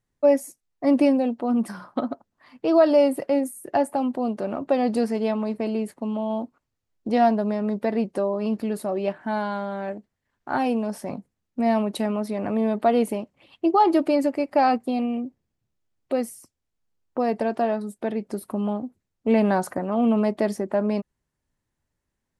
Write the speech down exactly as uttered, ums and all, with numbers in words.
Pues entiendo el punto. Igual es, es hasta un punto, ¿no? Pero yo sería muy feliz como llevándome a mi perrito incluso a viajar. Ay, no sé, me da mucha emoción. A mí me parece. Igual yo pienso que cada quien, pues, puede tratar a sus perritos como le nazca, ¿no? Uno meterse también.